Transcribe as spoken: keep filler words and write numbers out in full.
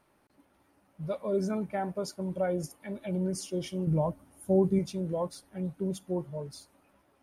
The original campus comprised an administration block, four teaching blocks, and two sport halls.